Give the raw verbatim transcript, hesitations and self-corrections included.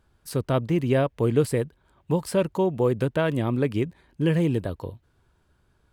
ᱥᱚᱛᱟᱵᱫᱤ ᱨᱮᱭᱟᱜ ᱯᱳᱭᱞᱳ ᱥᱮᱫ ᱵᱚᱠᱥᱟᱨ ᱠᱚ ᱵᱳᱭᱫᱷᱚᱛᱟ ᱧᱟᱢ ᱞᱟᱹᱜᱤᱫ ᱞᱟᱹᱲᱦᱟᱹᱭ ᱞᱮᱫᱟ ᱠᱚ ᱾